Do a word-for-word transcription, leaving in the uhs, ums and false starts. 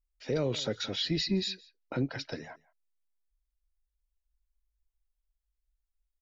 Fer els exercicis en castellà.